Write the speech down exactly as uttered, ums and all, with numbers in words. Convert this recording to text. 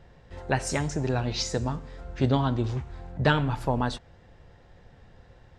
La science de l'enrichissement, je donne rendez-vous dans ma formation.